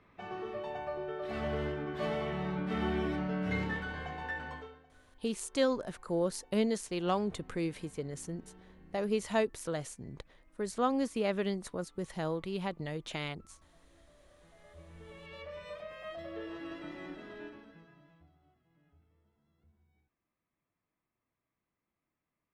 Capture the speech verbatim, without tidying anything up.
He still, of course, earnestly longed to prove his innocence, though his hopes lessened, for as long as the evidence was withheld he had no chance.